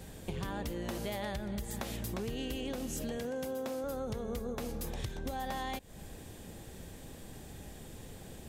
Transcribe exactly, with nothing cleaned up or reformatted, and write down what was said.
how to dance real slow while I